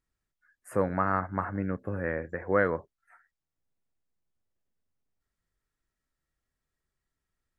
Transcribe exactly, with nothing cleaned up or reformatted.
son más, más minutos de, de juego.